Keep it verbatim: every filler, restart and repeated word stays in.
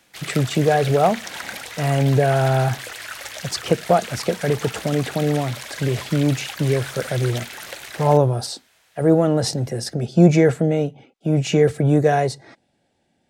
treats you guys well, and uh, let's kick butt. Let's get ready for twenty twenty-one. It's going to be a huge year for everyone, for all of us. Everyone listening to this, it's going to be a huge year for me, huge year for you guys.